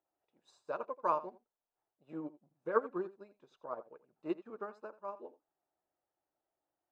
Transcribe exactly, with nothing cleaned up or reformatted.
You set up a problem, you very briefly describe what you did to address that problem,